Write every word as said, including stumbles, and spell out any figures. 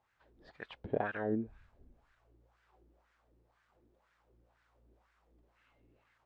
sketch pattern.